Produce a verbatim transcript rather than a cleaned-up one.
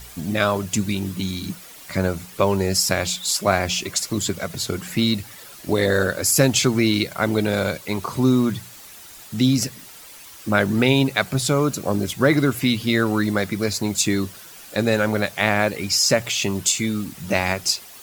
now doing the kind of bonus slash, slash exclusive episode feed, where essentially I'm going to include these, my main episodes on this regular feed here where you might be listening to, and then I'm going to add a section to that